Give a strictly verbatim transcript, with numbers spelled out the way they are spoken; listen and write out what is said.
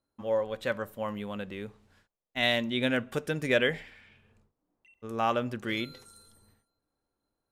or whichever form you want to do. And you're going to put them together. Allow them to breed.